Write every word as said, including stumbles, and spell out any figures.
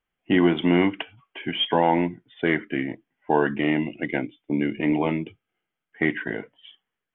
He was moved to strong safety for a game against the New England Patriots.